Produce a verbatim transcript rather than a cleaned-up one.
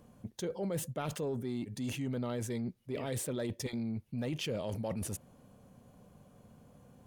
to almost battle the dehumanizing, the yeah. isolating nature of modern society.